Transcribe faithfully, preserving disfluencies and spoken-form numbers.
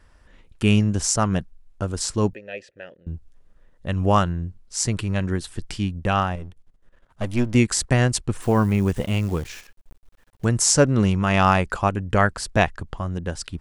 gained the summit of a sloping ice mountain, and one, sinking under his fatigue, died, I viewed the expanse before me with anguish, when suddenly my eye caught a dark speck upon the dusky